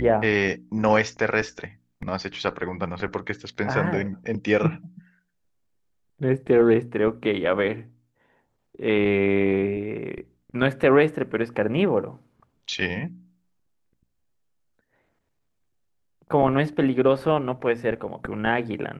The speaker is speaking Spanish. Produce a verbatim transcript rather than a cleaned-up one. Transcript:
Ya. Eh, no es terrestre. No has hecho esa pregunta, no sé por qué estás pensando Ah, en, en tierra. no es terrestre, ok, a ver. Eh, no es terrestre, pero es carnívoro. Sí. Como no es peligroso, no puede ser como que un águila,